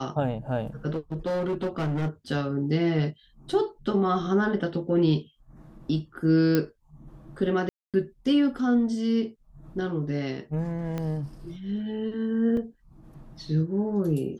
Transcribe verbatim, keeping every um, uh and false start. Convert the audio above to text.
はいはい。なんかドトールとかになっちゃうんで、ちょっとまあ離れたとこに行く、車で行くっていう感じなので、うーん。ねえ、すごい